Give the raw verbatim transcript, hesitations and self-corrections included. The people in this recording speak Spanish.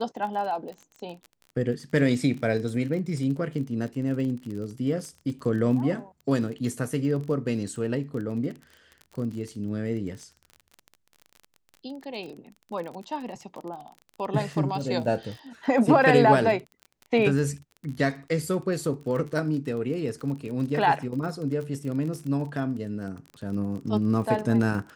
Los trasladables, sí. Pero, pero y sí, para el dos mil veinticinco Argentina tiene veintidós días y Colombia, Oh, bueno, y está seguido por Venezuela y Colombia con diecinueve días. increíble. Bueno, muchas gracias por la, por la Por el información, dato. Sí, por pero el dato igual. ahí. Sí, Entonces, ya eso pues soporta mi teoría y es como que un día claro, festivo más, un día festivo menos, no cambia en nada. O sea, no, no afecta en totalmente. nada.